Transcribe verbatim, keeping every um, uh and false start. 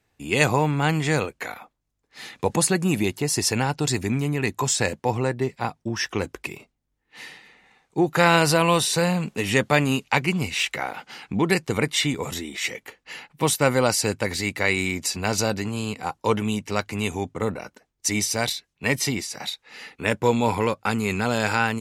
Jeho manželka. Po poslední větě si senátoři vyměnili kosé pohledy a úšklepky. Ukázalo se, že paní Agněška bude tvrdší oříšek. Postavila se, tak říkajíc, na zadní a odmítla knihu prodat. Císař, necísař. Nepomohlo ani naléhání